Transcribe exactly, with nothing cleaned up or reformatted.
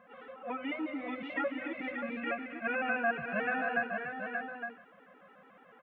ومن شر النفاثات